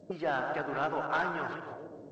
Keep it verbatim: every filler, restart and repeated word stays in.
Ya te ha durado años.